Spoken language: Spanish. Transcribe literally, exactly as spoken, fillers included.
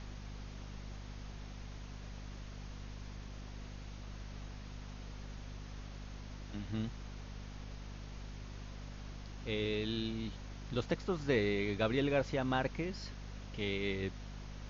Ujú. El- los textos de Gabriel García Márquez, que